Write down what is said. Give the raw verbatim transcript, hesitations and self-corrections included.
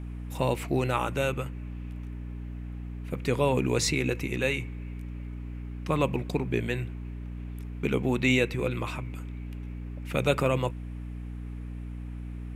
خافون عذابه، فابتغاء الوسيلة إليه طلب القرب منه بالعبودية والمحبة. فذكر